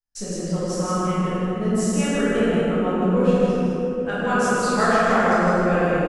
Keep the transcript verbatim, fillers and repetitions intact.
Sissy told Sam and then scampered in among the bushes. At once its harsh cries woke Remy.